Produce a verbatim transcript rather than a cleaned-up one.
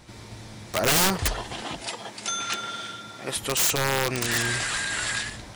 Para. Estos son